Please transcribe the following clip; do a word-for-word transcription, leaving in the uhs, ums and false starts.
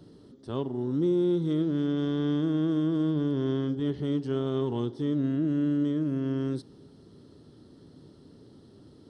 ترميهم بحجارة من